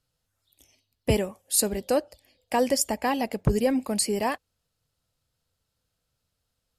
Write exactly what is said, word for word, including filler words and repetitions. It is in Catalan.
Però, sobretot, cal destacar la que podríem considerar